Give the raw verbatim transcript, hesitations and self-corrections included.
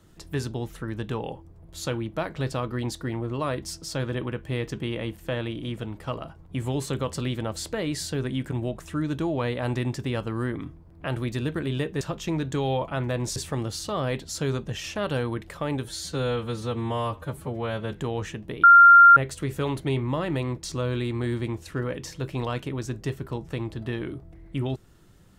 visible through the door. So we backlit our green screen with lights so that it would appear to be a fairly even colour. You've also got to leave enough space so that you can walk through the doorway and into the other room. And we deliberately lit this touching the door and then from the side so that the shadow would kind of serve as a marker for where the door should be. Next we filmed me miming slowly moving through it, looking like it was a difficult thing to do. You will